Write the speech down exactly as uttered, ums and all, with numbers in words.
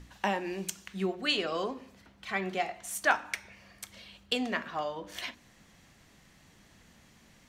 um, your wheel can get stuck in that hole.